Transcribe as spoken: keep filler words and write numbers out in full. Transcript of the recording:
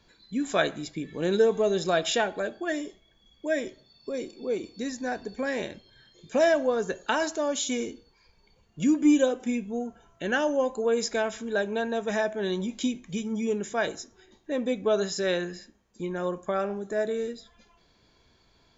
You fight these people. And little brother's like shocked, like, wait, wait, wait, wait. This is not the plan. The plan was that I start shit, you beat up people, and I walk away scot-free like nothing ever happened, and you keep getting you in the fights. Then big brother says, you know the problem with that is?